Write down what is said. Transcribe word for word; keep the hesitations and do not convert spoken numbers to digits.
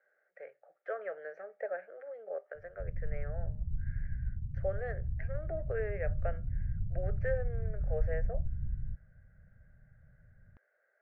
네, 걱정이 없는 상태가 행복인 것 같다는 생각이 드네요. 저는 행복을 약간 모든 것에서